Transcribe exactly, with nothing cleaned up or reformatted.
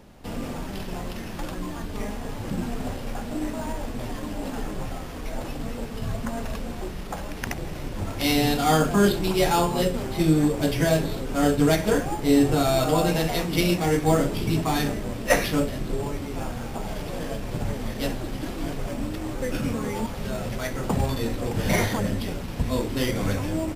And our first media outlet to address our director is uh, no other than M J Maribor of T V five. Yes. The microphone is open. Oh, there you go. Right there.